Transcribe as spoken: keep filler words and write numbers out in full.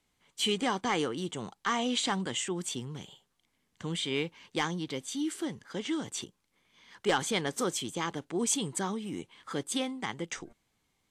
曲调带有一种哀伤的抒情美，同时洋溢着激愤和热情，表现了作曲家的不幸遭遇和艰难的处境。